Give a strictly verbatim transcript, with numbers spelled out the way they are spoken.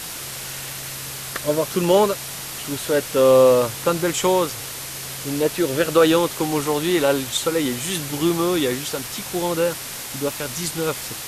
Au revoir tout le monde, je vous souhaite euh, plein de belles choses, une nature verdoyante comme aujourd'hui. Là le soleil est juste brumeux, il y a juste un petit courant d'air, il doit faire dix-neuf.